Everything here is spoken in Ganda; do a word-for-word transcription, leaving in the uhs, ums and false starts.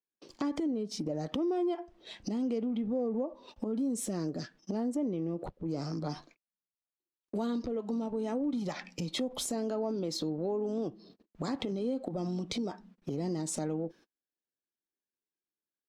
ate n'ekirala tomanya nange luliba olwo olinsanga nga nze nnina okukuyamba. Wampologoma bwe yawulira ekyokusanga Wammese obw'olumu bw'atyo ne yeekuba mu mutima era n'asalawo